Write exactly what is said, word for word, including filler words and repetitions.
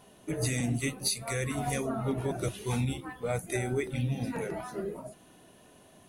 Nyarugenge Kigali Nyabugogo Gakoni batewe inkunga